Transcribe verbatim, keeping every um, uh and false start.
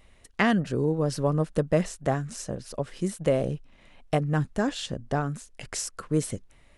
Andrew was one of the best dancers of his day, and Natasha danced exquisite.